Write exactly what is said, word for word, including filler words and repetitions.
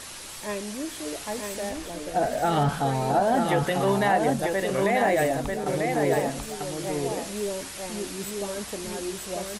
And usually I said like uh, ajá, yo tengo una alianza petrolera y alianza petrolera y alianza. You respond to Nadi's